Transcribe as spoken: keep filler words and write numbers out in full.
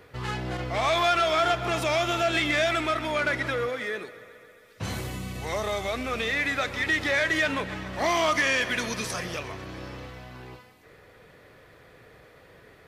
ಅವನ ವರಪ್ರಸಾದದಲ್ಲಿ ಏನು ಮರ್ಮವಡಗಿದೆಯೋ ಏನು? ವರವನ್ನು ನೀಡಿದ ಕಿಡಿಗೇಡಿಯನ್ನು ಹಾಗೆ ಬಿಡುವುದು ಸರಿಯಲ್ಲ.